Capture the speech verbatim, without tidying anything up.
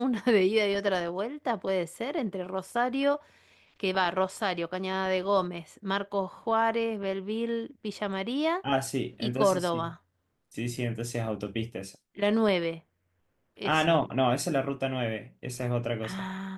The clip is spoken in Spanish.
Una de ida y otra de vuelta, puede ser, entre Rosario, que va Rosario, Cañada de Gómez, Marcos Juárez, Belville, Villa María Ah, sí, y entonces sí. Córdoba. Sí, sí, entonces es autopista esa. La nueve, Ah, esa. no, no, esa es la ruta nueve. Esa es otra cosa.